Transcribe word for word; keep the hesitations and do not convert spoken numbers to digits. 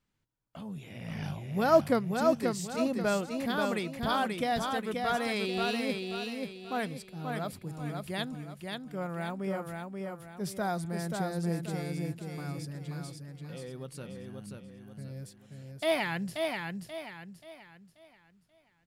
Oh yeah. yeah. Welcome, welcome, Steamboat, Steamboat Comedy, Comedy Podcast, podcast everybody. everybody. My name is Kyle Ruff with you again. You again. Going around, we have around, we have the Styles Man, Chaz, aka Miles Sanchez. Hey, what's up? Hey, what's up? What's up? And and and and and.